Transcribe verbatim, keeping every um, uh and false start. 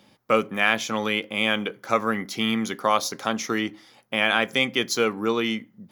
both nationally and covering teams across the country. And I think it's a really